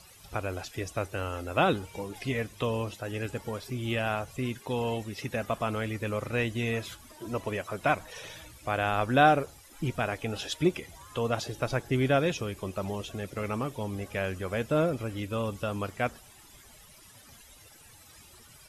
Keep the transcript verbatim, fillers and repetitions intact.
para las fiestas de Nadal, conciertos, talleres de poesía, circo, visita de Papá Noel y de los Reyes, no podía faltar. Para hablar y para que nos explique todas estas actividades, hoy contamos en el programa con Miquel Llobeta, regidor de Mercat.